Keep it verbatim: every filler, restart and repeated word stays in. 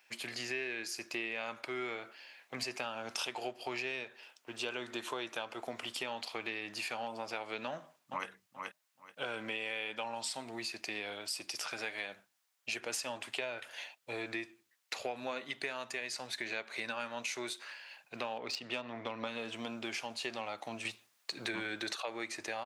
Je te le disais, c'était un peu, comme c'était un très gros projet, le dialogue des fois était un peu compliqué entre les différents intervenants. Oui, oui, oui. Euh, mais dans l'ensemble, oui, c'était, euh, c'était très agréable. J'ai passé en tout cas euh, des trois mois hyper intéressants parce que j'ai appris énormément de choses, dans, aussi bien donc, dans le management de chantier, dans la conduite de, de travaux, et cetera.